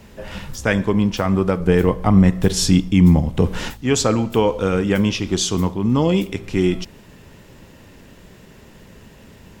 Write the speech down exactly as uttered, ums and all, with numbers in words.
sta incominciando davvero a mettersi in moto. Io saluto eh, gli amici che sono con noi e che